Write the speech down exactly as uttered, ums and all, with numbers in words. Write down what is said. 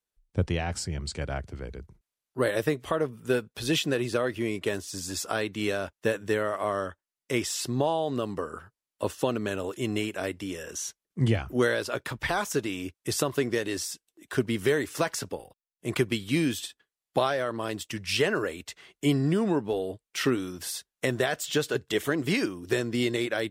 that the axioms get activated. Right. I think part of the position that he's arguing against is this idea that there are a small number of fundamental innate ideas. Yeah. Whereas a capacity is something that is could be very flexible and could be used by our minds to generate innumerable truths. And that's just a different view than the innate